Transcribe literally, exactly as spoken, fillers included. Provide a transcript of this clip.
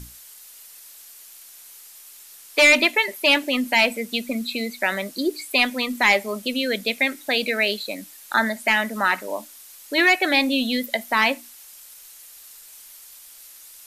There are different sampling sizes you can choose from, and each sampling size will give you a different play duration on the sound module. We recommend you use a size